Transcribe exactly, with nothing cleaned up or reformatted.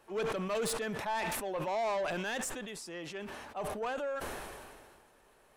with the most impactful of all, and that's the decision of whether